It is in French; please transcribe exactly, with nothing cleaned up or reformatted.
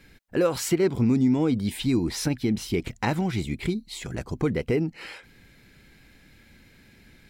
Alors, célèbre monument édifié au cinquième siècle avant Jésus-Christ sur l'acropole d'Athènes,